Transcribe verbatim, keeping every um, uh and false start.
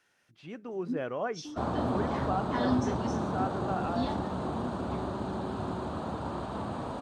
Os heróis foi o fato de ter começado a